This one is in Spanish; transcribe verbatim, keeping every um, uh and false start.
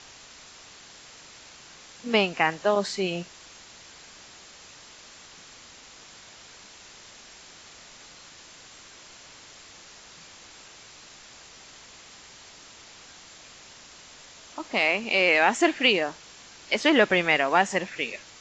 Me encantó, sí. Ok, eh, va a ser frío. Eso es lo primero, va a ser frío.